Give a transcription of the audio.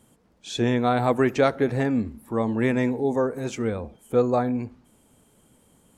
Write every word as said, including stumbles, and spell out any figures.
saying, I have rejected him from reigning over Israel. Fill thine